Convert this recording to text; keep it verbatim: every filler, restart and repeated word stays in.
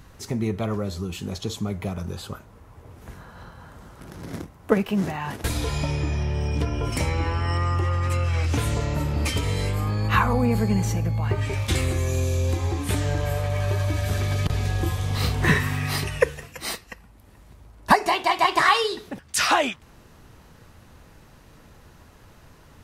It's going to be a better resolution. That's just my gut on this one. Breaking Bad. How are we ever going to say goodbye? Tight, tight, tight, tight, tight! Tight!